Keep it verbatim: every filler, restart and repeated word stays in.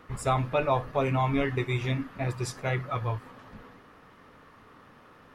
Example of polynomial division as described above.